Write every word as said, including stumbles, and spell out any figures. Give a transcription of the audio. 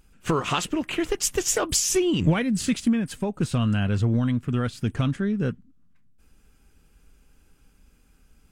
For hospital care, that's that's obscene. Why did sixty minutes focus on that as a warning for the rest of the country? That